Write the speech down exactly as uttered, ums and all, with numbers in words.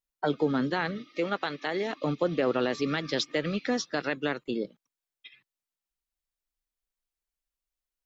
El comandant té una pantalla on pot veure les imatges tèrmiques que rep l'artiller.